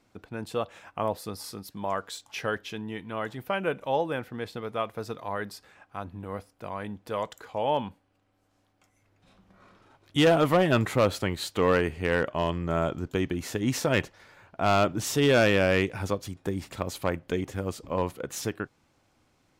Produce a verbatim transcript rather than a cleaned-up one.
the peninsula, and also Saint Mark's Church in Newtownards. You can find out all the information about that. Visit ards and northdown dot com. Yeah, a very interesting story here on uh, the B B C side. Uh, the C I A has actually declassified details of its secret